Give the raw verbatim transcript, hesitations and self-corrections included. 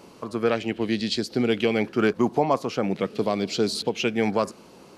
bardzo wyraźnie powiedzieć, jest tym regionem, który był po macoszemu traktowany przez poprzednią władzę.